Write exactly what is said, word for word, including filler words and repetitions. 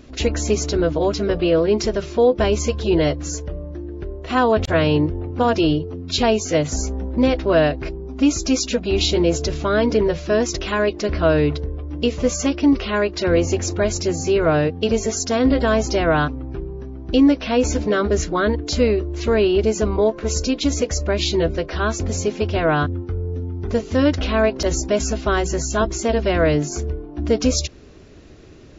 electric system of automobile into the four basic units: powertrain, body, chassis, network. This distribution is defined in the first character code. If the second character is expressed as zero, it is a standardized error. In the case of numbers one, two, three, it is a more prestigious expression of the car-specific error. The third character specifies a subset of errors. The distribution